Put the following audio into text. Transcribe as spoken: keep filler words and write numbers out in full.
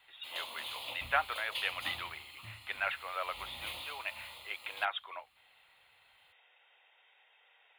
Sì, ho questo. Intanto noi abbiamo dei doveri che nascono dalla Costituzione e che nascono